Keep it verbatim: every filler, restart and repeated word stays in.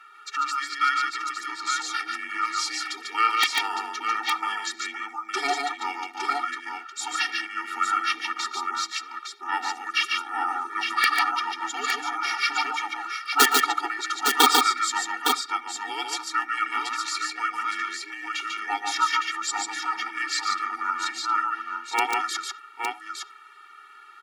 Obvious